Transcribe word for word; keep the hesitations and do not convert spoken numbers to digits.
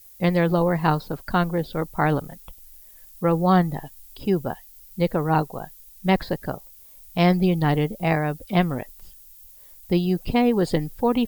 in their lower house of Congress or Parliament. Rwanda, Cuba, Nicaragua, Mexico, and the United Arab Emirates. The U K was in forty